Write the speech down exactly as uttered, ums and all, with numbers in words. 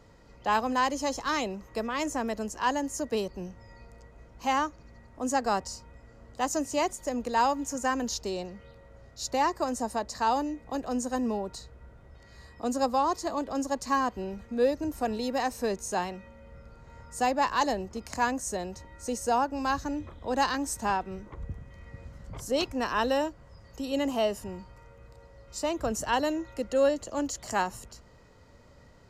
Darum lade ich euch ein, gemeinsam mit uns allen zu beten. Herr, unser Gott, lass uns jetzt im Glauben zusammenstehen. Stärke unser Vertrauen und unseren Mut. Unsere Worte und unsere Taten mögen von Liebe erfüllt sein. Sei bei allen, die krank sind, sich Sorgen machen oder Angst haben. Segne alle, die ihnen helfen. Schenk uns allen Geduld und Kraft.